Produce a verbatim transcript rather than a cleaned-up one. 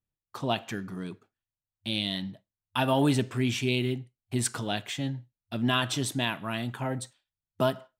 collector group. And I've always appreciated his collection of not just Matt Ryan cards, but